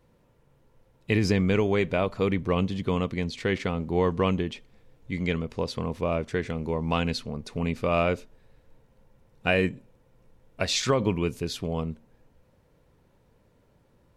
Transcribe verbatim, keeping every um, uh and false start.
It is a middleweight bout. Cody Brundage going up against Tresean Gore. Brundage, you can get him at plus one oh five. Tresean Gore, minus one twenty-five. I I struggled with this one.